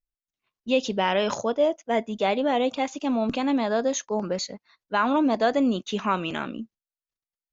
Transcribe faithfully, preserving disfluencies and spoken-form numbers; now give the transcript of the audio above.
یکی برای خودت و دیگری برای کسی که ممکنه مدادش گم بشه و اون رو مداد نیکی ها می نامیم.